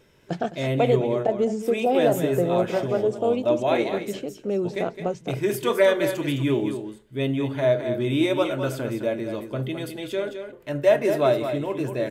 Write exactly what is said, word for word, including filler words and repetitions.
and Bueno, your tal vez estoy exagerando, frequencies tengo are otras bandas shown on the favoritas, pero y-axis. Portishead me gusta Okay, a bastante. histogram is to be used when you have a variable understudy that is of continuous nature, and that is why if you notice that